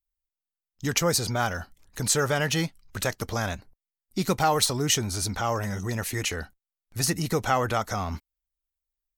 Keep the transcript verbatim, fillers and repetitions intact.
Your choices matter. Conserve energy, protect the planet. EcoPower Solutions is empowering a greener future. Visit eco power dot com.